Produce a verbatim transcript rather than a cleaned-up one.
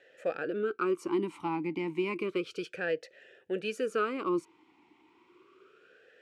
vor allem als eine Frage der Wehrgerechtigkeit, und diese sei aus